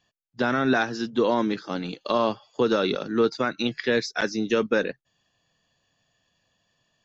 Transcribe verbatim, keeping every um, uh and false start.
در آن لحظه دعا می‌خوانی: آه خدایا، لطفاً این خرس از اینجا بره.